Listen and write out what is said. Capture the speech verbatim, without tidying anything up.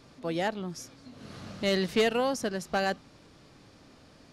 Apoyarlos. El fierro se les paga